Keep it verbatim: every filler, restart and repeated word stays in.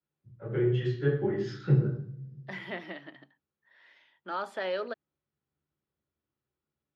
Aprendi isso depois. Nossa, eu